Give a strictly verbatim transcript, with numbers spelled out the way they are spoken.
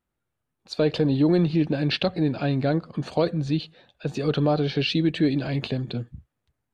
Zwei kleine Jungen hielten einen Stock in den Eingang und freuten sich, als die automatische Schiebetür ihn einklemmte.